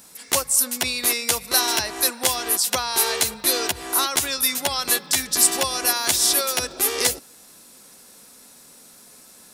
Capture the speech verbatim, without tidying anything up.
What's the meaning of life and what is right and good? I really wanna do just what I should. If